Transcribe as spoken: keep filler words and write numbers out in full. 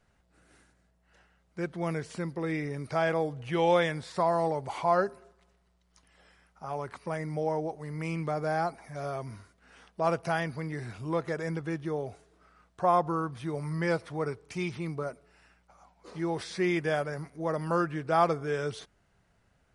That one is simply entitled Joy and Sorrow of Heart. I'll explain more what we mean by that. Um, a lot of times when you look at individual proverbs, you'll miss what it's teaching, but you'll see that what emerges out of this